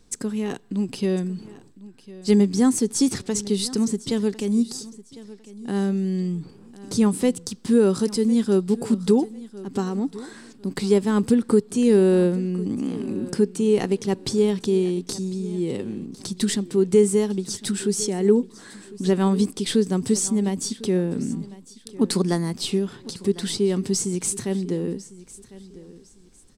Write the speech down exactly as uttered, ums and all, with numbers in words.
Scoria. Donc, euh, j'aimais bien ce titre parce que justement cette pierre volcanique euh, qui en fait qui peut retenir beaucoup d'eau apparemment. Donc il y avait un peu le côté, euh, côté avec la pierre qui, est, qui, euh, qui touche un peu au désert mais qui touche aussi à l'eau. Donc, j'avais envie de quelque chose d'un peu cinématique euh, autour de la nature qui peut toucher un peu ces extrêmes de,